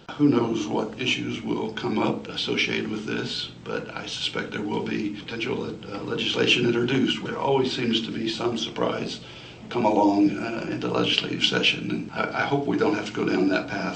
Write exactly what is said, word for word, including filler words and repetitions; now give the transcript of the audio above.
Who knows what issues will come up associated with this, but I suspect there will be potential uh, legislation introduced. There always seems to be some surprise come along uh, in the legislative session, and I, I hope we don't have to go down that path.